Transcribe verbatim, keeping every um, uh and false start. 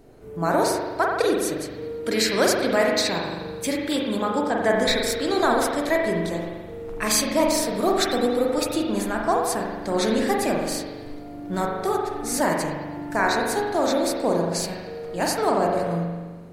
Мороз под тридцать. Пришлось прибавить шагу. Терпеть не могу, когда дышит в спину на узкой тропинке. А сигать в сугроб, чтобы пропустить незнакомца, тоже не хотелось. Но тот сзади, кажется, тоже ускорился. Я снова обернул.